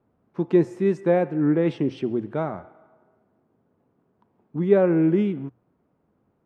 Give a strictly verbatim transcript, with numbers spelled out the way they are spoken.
who can seize that relationship with God. We are live